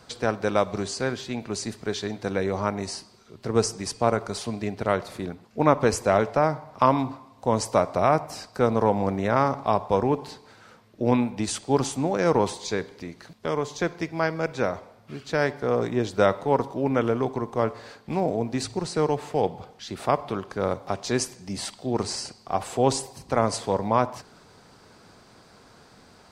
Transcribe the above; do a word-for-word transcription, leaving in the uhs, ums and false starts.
ăștia de la Bruxelles și inclusiv președintele Iohannis trebuie să dispară, că sunt dintr-alt film. Una peste alta am constatat că în România a apărut un discurs nu eurosceptic. Eurosceptic mai mergea. Ziceai că ești de acord cu unele lucruri, cu al... Nu, un discurs eurofob. Și faptul că acest discurs a fost transformat